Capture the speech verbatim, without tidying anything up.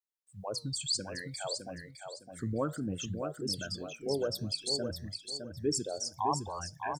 Westminster Seminary, California. For more information about this message or Westminster Seminary, visit us online at